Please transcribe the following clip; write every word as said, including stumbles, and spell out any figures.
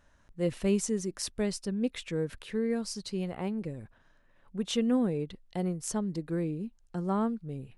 Their faces expressed a mixture of curiosity and anger, which annoyed, and in some degree, alarmed me.